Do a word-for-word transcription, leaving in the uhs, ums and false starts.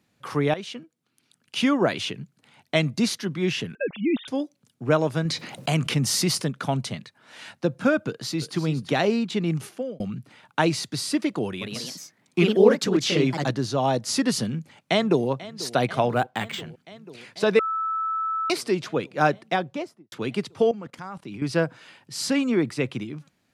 creation, curation, and distribution of useful, relevant, and consistent content. The purpose is to engage and inform a specific audience in order to achieve a desired citizen and or stakeholder action. So the guest each week, uh, our guest this week, it's Paul McCarthy, who's a senior executive